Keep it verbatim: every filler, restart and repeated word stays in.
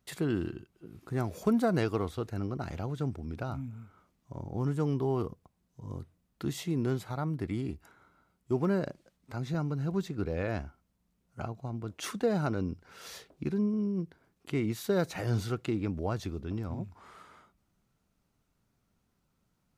정치를 그냥 혼자 내걸어서 되는 건 아니라고 저는 봅니다. 음. 어, 어느 정도 어, 뜻이 있는 사람들이 요번에 당신 한번 해보지 그래 라고 한번 추대하는 이런 게 있어야 자연스럽게 이게 모아지거든요. 음.